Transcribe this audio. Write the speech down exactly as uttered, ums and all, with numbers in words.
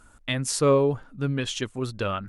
And so the mischief was done.